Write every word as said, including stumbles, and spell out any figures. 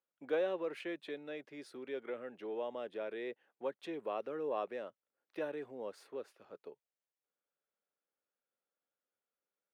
ગયા વર્ષે ચેન્નઈથી સૂર્યગ્રહણ જોવામાં જ્યારે વચ્ચે વાદળો આવ્યાં ત્યારે હું અસ્વસ્થ હતો.